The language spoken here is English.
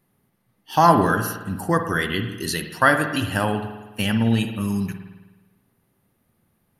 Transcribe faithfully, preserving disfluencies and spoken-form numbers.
Haworth, Incorporated is a privately held, family-owned